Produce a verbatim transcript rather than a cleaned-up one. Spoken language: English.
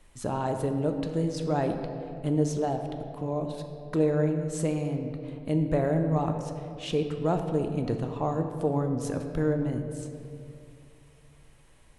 His eyes then looked to his right and his left across glaring sand and barren rocks shaped roughly into the hard forms of pyramids.